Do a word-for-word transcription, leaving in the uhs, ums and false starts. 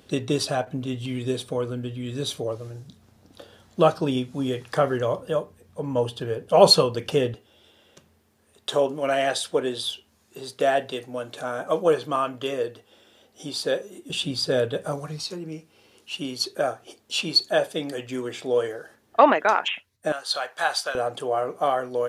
did this happen? Did you do this for them? Did you do this for them? And luckily, we had covered all, most of it. Also, the kid told me when I asked what his his dad did one time, oh, what his mom did. He said, she said, oh, what did he say to me? She's uh, she's effing a Jewish lawyer. Oh my gosh! Uh, so I passed that on to our our lawyer.